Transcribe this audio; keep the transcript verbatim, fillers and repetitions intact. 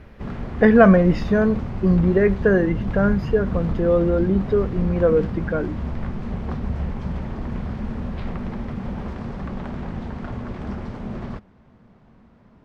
Es la medición indirecta de distancia con teodolito y mira vertical.